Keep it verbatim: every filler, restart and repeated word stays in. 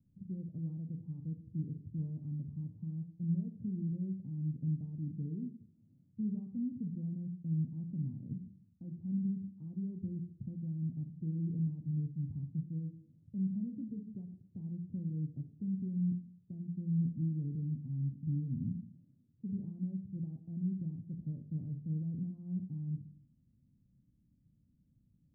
There's a lot of the topics we explore on the podcast in more creative and embodied ways. We welcome you to join us in Alchemize, our ten-week audio-based program of daily imagination practices intended to disrupt status quo ways of thinking, sensing, relating, and being. To be honest, without any grant support for our show right now, and